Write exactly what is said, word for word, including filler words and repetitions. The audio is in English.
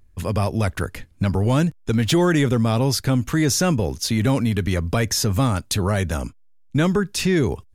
about Lectric. Number one, the majority of their models come pre-assembled, so you don't need to be a bike savant to ride them. Number two,